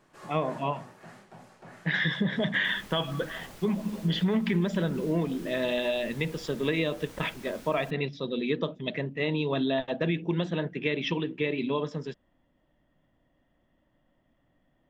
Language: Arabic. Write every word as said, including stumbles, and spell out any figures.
اه اه. طب ممكن مش ممكن مثلا نقول آه ان انت الصيدليه تفتح ج- فرع تاني لصيدليتك في مكان تاني، ولا ده بيكون مثلا تجاري، شغل تجاري اللي هو مثلا زي